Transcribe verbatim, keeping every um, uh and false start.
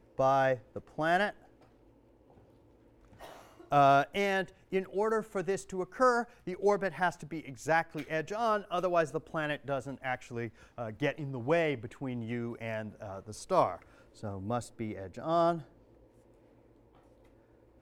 by the planet. Uh, and in order for this to occur, the orbit has to be exactly edge-on, otherwise the planet doesn't actually uh, get in the way between you and uh, the star. So must be edge-on.